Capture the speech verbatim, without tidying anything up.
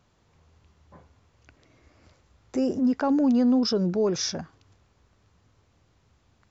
ты никому не нужен больше